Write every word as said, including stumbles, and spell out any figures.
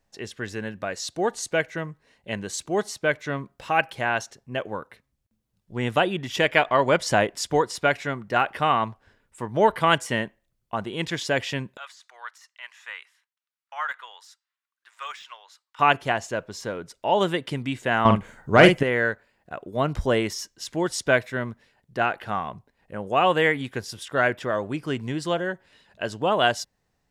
is presented by Sports Spectrum and the Sports Spectrum Podcast Network. We invite you to check out our website, sports spectrum dot com, for more content on the intersection of sports and faith. Articles, devotionals, podcast episodes, all of it can be found right, right there at one place, sports spectrum dot com. And while there, you can subscribe to our weekly newsletter, as well as